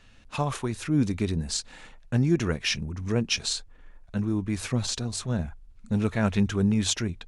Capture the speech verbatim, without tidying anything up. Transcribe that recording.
Halfway through the giddiness, a new direction would wrench us, and we would be thrust elsewhere, and look out into a new street.